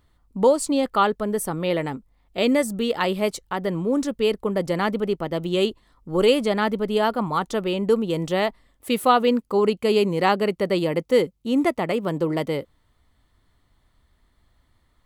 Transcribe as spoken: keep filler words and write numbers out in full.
போஸ்னிய கால்பந்து சம்மேளனம் (N S B ஐ H) அதன் மூன்று பேர் கொண்ட ஜனாதிபதி பதவியை ஒரே ஜனாதிபதியாக மாற்ற வேண்டும் என்ற ஃபிஃபாவின் கோரிக்கையை நிராகரித்ததை அடுத்து இந்த தடை வந்துள்ளது.